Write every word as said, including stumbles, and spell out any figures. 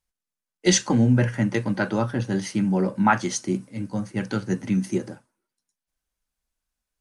Es común ver gente con tatuajes del símbolo Majesty en conciertos de Dream Theater.